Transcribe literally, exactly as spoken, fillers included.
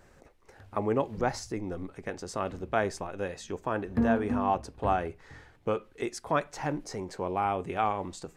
and we're not resting them against the side of the bass like this, you'll find it very hard to play. But it's quite tempting to allow the arms to